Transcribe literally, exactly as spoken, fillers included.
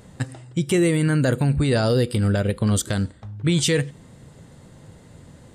y que deben andar con cuidado de que no la reconozcan. Vinsher